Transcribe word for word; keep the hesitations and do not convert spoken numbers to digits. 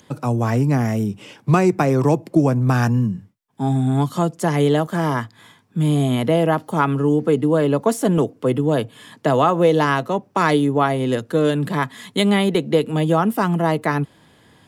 เอาไว้ไงไม่ไปรบกวนมันอ๋อเข้าใจแล้วค่ะแม่ได้รับความรู้ไปด้วยแล้วก็สนุกไปด้วยแต่ว่าเวลาก็ไปไวเหลือเกินค่ะยังไงเด็กๆมาย้อนฟังรายการ